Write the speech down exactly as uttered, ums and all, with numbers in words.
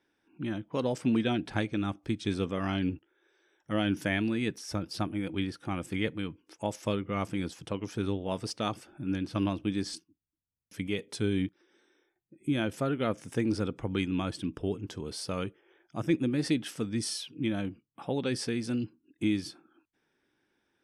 You know, quite often we don't take enough pictures of our own our own family. It's something that we just kind of forget. We're off photographing as photographers, all other stuff, and then sometimes we just forget to, you know, photograph the things that are probably the most important to us. So I think the message for this, you know, holiday season is